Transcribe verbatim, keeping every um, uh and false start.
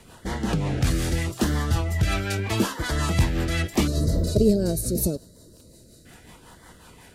Prihláste sa.